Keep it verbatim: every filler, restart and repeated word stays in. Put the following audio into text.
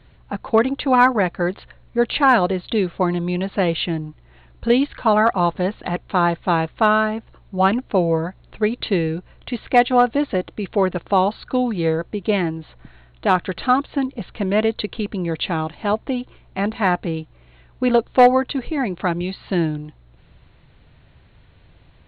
According to our records, your child is due for an immunization. Please call our office at five five five, one four three two to schedule a visit before the fall school year begins. Doctor Thompson is committed to keeping your child healthy and happy. We look forward to hearing from you soon.